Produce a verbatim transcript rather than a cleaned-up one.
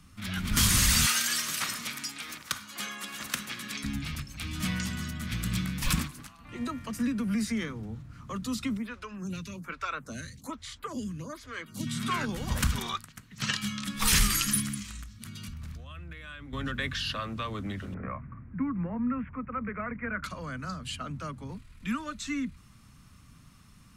एकदम पतली दुबली सी है वो, और तू उसके पीछे तुम हिलाता और फिरता रहता है। कुछ तो हो ना उसमें, कुछ तो हो। One day I'm going to take Shanta with me to New York. Dude, mom ने उसको इतना बिगाड़ के रखा हुआ है ना शांता को। Do you know what she